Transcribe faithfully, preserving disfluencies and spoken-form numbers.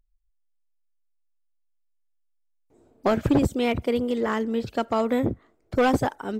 और फिर इसमें ऐड करेंगे लाल मिर्च का पाउडर, थोड़ा सा